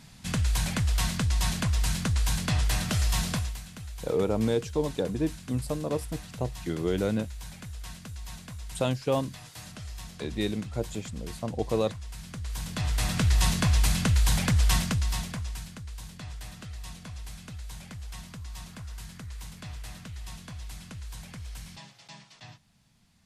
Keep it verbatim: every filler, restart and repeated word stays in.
Ya öğrenmeye açık olmak yani. Bir de insanlar aslında kitap gibi böyle hani sen şu an e, diyelim kaç yaşındaysan o kadar